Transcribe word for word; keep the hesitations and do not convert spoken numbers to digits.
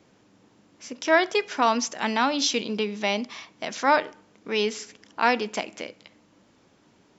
security prompts are now issued in the event that fraud risks are detected